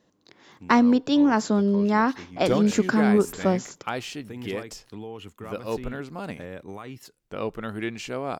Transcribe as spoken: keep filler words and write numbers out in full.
I'm meeting Lasonya at Lim Chu Kang Road first. I should get the opener's money. The opener who didn't show up.